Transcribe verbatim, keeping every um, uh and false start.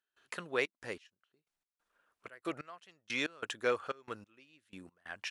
I can wait patiently, but I could not endure to go home and leave you, Madge.